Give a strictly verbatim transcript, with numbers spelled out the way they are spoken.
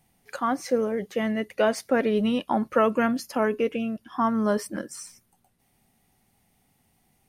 Councillor Janet Gasparini on programmes targeting homelessness.